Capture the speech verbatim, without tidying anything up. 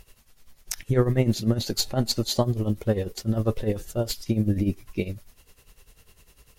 He remains the most expensive Sunderland player to never play a first-team league game.